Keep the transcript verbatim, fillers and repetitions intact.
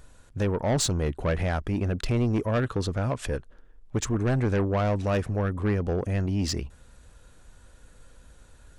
They were also made quite happy in obtaining the articles of outfit, which would render their wild life more agreeable and easy.